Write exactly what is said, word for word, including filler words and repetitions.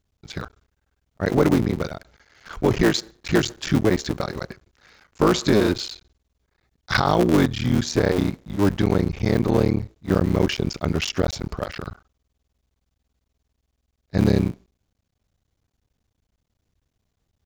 It's here. All right, what do we mean by that? Well, here's here's two ways to evaluate it. First is, how would you say you're doing handling your emotions under stress and pressure? And then